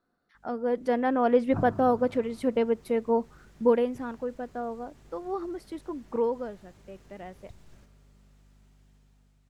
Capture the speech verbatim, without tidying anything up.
अगर general knowledge भी पता होगा छोटे से छोटे बच्चे को, बूढ़े इंसान को भी पता होगा, तो वो हम उस चीज़ को ग्रो कर सकते हैं एक तरह से।